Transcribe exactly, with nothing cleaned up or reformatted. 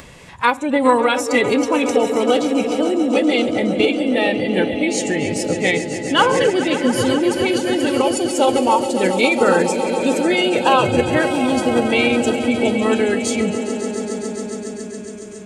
After they were arrested in twenty twelve for allegedly killing women and baking them in their pastries, okay? Not only would they consume these pastries, they would also sell them off to their neighbors. The three uh, would apparently use the remains of people murdered to